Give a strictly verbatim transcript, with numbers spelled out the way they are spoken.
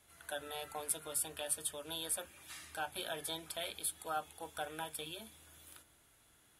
करने हैं, कौन से क्वेश्चन कैसे छोड़ने, ये सब काफ़ी अर्जेंट है, इसको आपको करना चाहिए।